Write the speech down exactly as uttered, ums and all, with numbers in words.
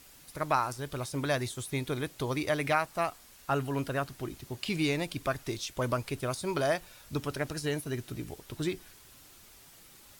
La base per l'assemblea dei sostenitori elettori è legata al volontariato politico. Chi viene, chi partecipa ai banchetti all'assemblea dopo tre presenze ha diritto di voto. Così